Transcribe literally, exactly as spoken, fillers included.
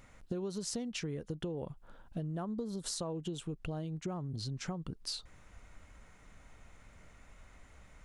There was a sentry at the door, and numbers of soldiers were playing drums and trumpets.